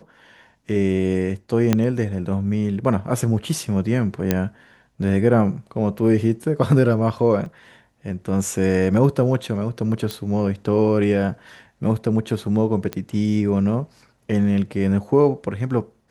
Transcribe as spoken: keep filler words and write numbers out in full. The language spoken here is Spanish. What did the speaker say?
Eh, estoy en él desde el dos mil, bueno, hace muchísimo tiempo ya, desde que era, como tú dijiste, cuando era más joven. Entonces, me gusta mucho, me gusta mucho su modo historia, me gusta mucho su modo competitivo, ¿no? En el que en el juego, por ejemplo,